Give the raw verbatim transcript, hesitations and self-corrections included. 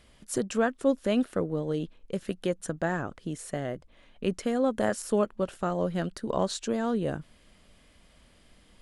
"It's a dreadful thing for Willie if it gets about," he said. "A tale of that sort would follow him to Australia."